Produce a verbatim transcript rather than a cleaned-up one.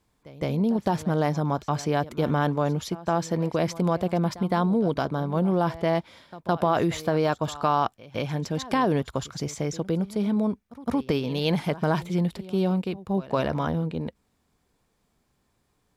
tein niin kuin täsmälleen samat asiat ja mä en voinut sitten taas se niin kuin esti mua tekemästä mitään muuta. Että mä en voinut lähteä tapaa ystäviä, koska eihän se olisi käynyt, koska siis se ei sopinut siihen mun rutiiniin. Että mä lähtisin yhtäkkiä johonkin poukkoilemaan johonkin